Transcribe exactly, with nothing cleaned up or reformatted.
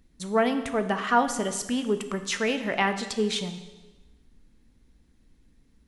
running toward the house at a speed which betrayed her agitation.